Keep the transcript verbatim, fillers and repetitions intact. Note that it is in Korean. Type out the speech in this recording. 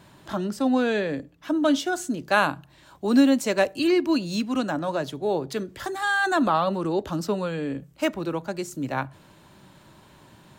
방송을 한번 쉬었으니까 오늘은 제가 일 부, 이 부로 나눠가지고 좀 편안한 마음으로 방송을 해보도록 하겠습니다.